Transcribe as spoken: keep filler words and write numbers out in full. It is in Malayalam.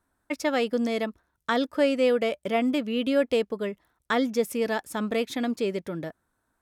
ഴ്ച വൈകുന്നേരം അൽ ഖ്വയ്ദയുടെ രണ്ട് വീഡിയോ ടേപ്പുകൾ അൽ ജസീറ സംപ്രേക്ഷണം ചെയ്തിട്ടുണ്ട്.